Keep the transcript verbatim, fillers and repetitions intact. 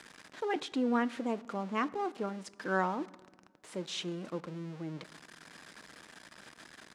"How much do you want for that gold apple of yours, girl?" said she, opening the window.